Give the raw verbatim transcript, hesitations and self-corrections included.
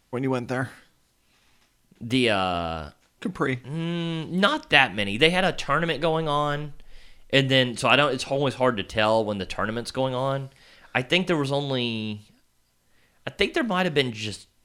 when you went there? The uh, Capri. Mm, not that many. They had a tournament going on, and then so I don't. It's always hard to tell when the tournament's going on. I think there was only. I think there might have been just